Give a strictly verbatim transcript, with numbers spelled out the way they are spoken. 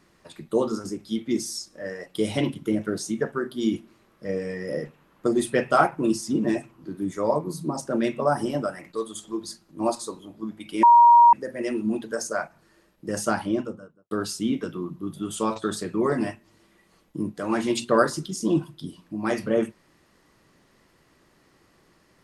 acho que todas as equipes é, querem que tenha torcida, porque é, pelo espetáculo em si, né, dos jogos, mas também pela renda, né, que todos os clubes, nós que somos um clube pequeno, dependemos muito dessa, dessa renda da, da torcida, do, do, do sócio-torcedor, né, então a gente torce que sim, que o mais breve